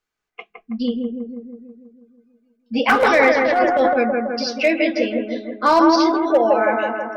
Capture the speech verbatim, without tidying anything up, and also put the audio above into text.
The, the Emperor is responsible for distributing alms to the poor.